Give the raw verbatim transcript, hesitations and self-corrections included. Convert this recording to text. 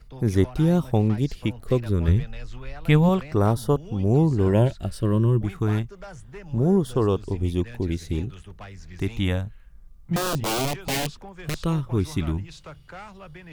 যেতিয়া সংগীত শিক্ষকজনে কেৱল ক্লাছত মোৰ ল'ৰাৰ আচৰণৰ বিষয়ে মোৰ ওচৰত অভিযোগ কৰিছিল তেতিয়া মই হতাশ হৈছিলোঁ।